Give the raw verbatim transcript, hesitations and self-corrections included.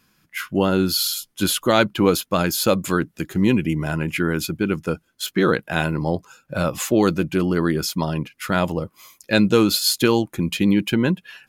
was described to us by Subvert, the community manager, as a bit of the spirit animal uh, for the delirious mind traveler. And those still continue to mint.